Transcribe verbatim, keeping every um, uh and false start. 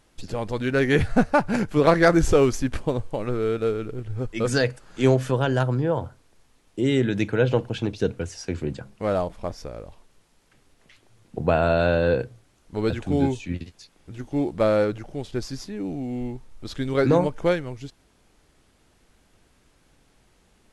Puis t'as entendu la guerre. Faudra regarder ça aussi pendant le, le, le, le... Exact. Et on fera l'armure et le décollage dans le prochain épisode. Voilà, c'est ça que je voulais dire. Voilà, on fera ça alors. Bon bah. Bon bah du coup. Du coup, bah du coup, on se laisse ici ou parce qu'il nous reste. Il manque quoi? Il manque juste.